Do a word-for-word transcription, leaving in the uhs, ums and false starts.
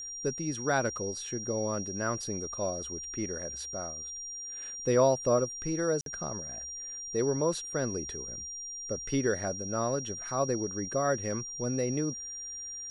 that these radicals should go on denouncing the cause which Peter had espoused. They all thought of Peter as a comrade. They were most friendly to him. But Peter had the knowledge of how they would regard him when they knew